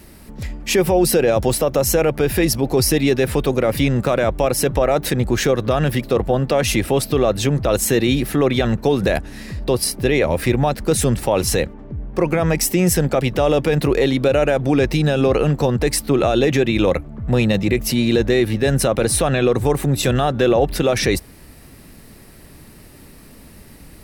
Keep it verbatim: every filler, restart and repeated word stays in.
Șefa U S R a postat aseară pe Facebook o serie de fotografii în care apar separat Nicușor Dan, Victor Ponta și fostul adjunct al S R I, Florian Coldea. Toți trei au afirmat că sunt false. Program extins în capitală pentru eliberarea buletinelor în contextul alegerilor. Mâine, direcțiile de evidență a persoanelor vor funcționa de la opt la șaisprezece.